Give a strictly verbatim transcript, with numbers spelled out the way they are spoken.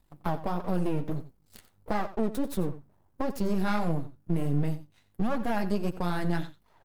akwa ọlaedo. Kwa ụtụtụ otu ihe ahụ na-eme, n'oge adịghịkwa anya